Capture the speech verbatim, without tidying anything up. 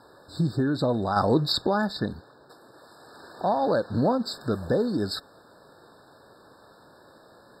he hears a loud splashing. All at once the bay is